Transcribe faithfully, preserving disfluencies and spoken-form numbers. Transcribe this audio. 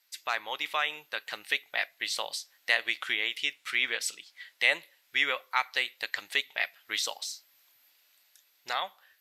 by modifying the config map resource that we created previously. Then we will update the config map resource. Now